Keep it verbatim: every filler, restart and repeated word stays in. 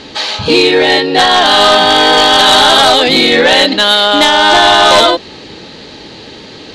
Here and now, here and now.